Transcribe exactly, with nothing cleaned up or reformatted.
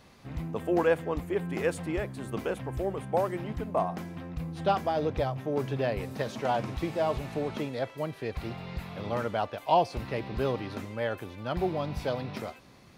The Ford F one fifty S T X is the best performance bargain you can buy. Stop by Lookout Ford today and test drive the two thousand fourteen F one fifty and learn about the awesome capabilities of America's number one selling truck.